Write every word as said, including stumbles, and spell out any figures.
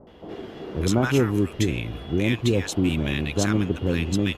As a matter of routine, the N T S B men examined the plane's main